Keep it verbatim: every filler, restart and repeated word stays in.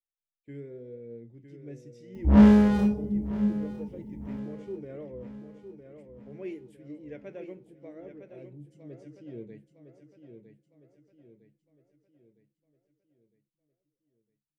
Que euh, Good Kid, Mad City, ou Tranquille, Burst of Light était moins chaud, mais alors, euh, pour moi, il, il, il a pas d'argent comparable à Good Kid, Mad City, euh, Drake.